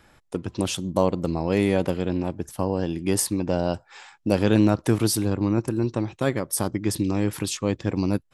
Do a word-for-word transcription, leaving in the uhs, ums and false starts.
ده بتنشط الدورة الدموية، ده غير انها بتفوق الجسم، ده ده غير انها بتفرز الهرمونات اللي انت محتاجها، بتساعد الجسم ان هو يفرز شوية هرمونات